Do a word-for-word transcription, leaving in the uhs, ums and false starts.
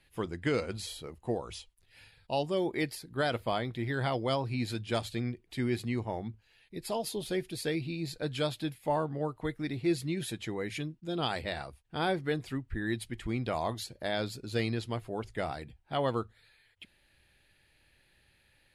for the goods, of course. Although it's gratifying to hear how well he's adjusting to his new home, it's also safe to say he's adjusted far more quickly to his new situation than I have. I've been through periods between dogs, as Zane is my fourth guide. However,